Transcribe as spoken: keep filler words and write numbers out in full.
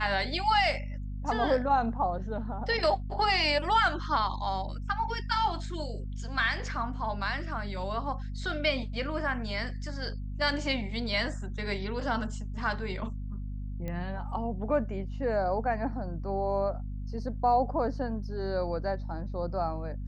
的，因为他们会乱跑是吗？队友会乱跑，他们会到处满场跑、满场游，然后顺便一路上碾，就是让那些鱼碾死这个一路上的其他队友。天哦，不过的确，我感觉很多，其实包括甚至我在传说段位。